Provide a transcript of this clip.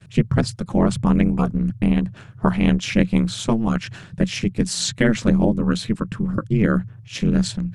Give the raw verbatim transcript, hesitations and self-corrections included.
She pressed the corresponding button, and, her hand shaking so much that she could scarcely hold the receiver to her ear, she listened.